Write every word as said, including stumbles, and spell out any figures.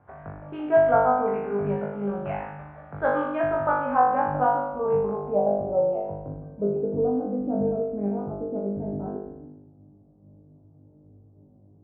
hingga delapan puluh ribu rupiah per kilonya. Sebelumnya sempat di harga seratus sepuluh ribu rupiah per kilonya. Begitu pula harga cabai rawit merah atau cabai setan